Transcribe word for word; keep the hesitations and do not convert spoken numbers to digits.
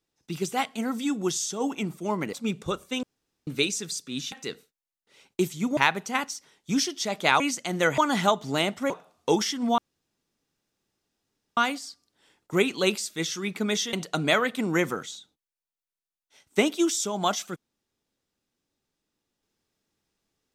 because that interview was so informative. It me put things in invasive species. If you want habitats, you should check out and they want to help lamprey ocean wise, Great Lakes Fishery Commission, and American Rivers. Thank you so much for